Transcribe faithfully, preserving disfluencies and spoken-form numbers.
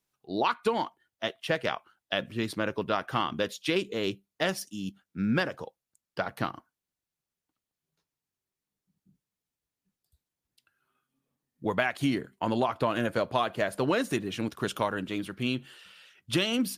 locked on at checkout at jase medical dot com. That's J A S E medical dot com. We're back here on the Locked On N F L podcast, the Wednesday edition with Chris Carter and James Rapien. James,